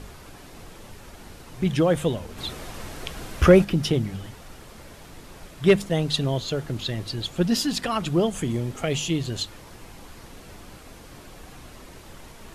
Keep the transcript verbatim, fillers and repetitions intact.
Be joyful always. Pray continually. Give thanks in all circumstances, for this is God's will for you in Christ Jesus.